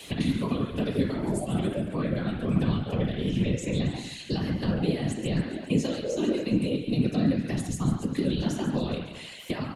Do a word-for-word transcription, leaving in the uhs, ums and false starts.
Tarvitseeko tarvitaan poikaa tuntemattomille ihmisille lähettää viestiä, niin se oli, se oli jotenkin niin kuin toi tästä sanottu, kyllä sä voit. Ja